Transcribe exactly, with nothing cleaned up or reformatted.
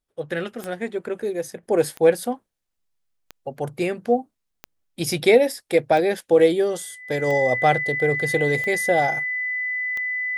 obtener los personajes yo creo que debe ser por esfuerzo o por tiempo. Y si quieres, que pagues por ellos, pero aparte, pero que se lo dejes a,